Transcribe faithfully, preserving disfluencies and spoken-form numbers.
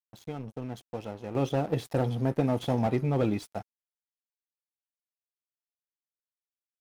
Les emocions d'una esposa gelosa es transmeten al seu marit novel·lista.